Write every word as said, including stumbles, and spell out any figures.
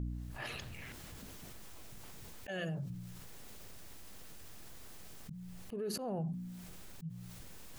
예. 그래서